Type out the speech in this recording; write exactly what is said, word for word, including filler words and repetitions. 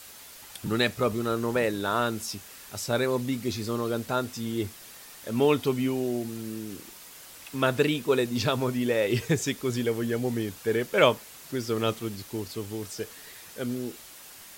non è proprio una novella, anzi a Sanremo Big ci sono cantanti molto più mh, matricole, diciamo, di lei, se così la vogliamo mettere, però questo è un altro discorso forse. Um,